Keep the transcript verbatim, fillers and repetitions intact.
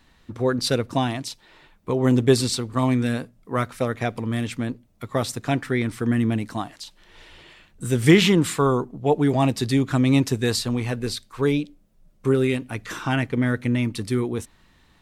important set of clients, but we're in the business of growing the Rockefeller Capital Management across the country and for many, many clients. The vision for what we wanted to do coming into this, and we had this great, brilliant, iconic American name to do it with,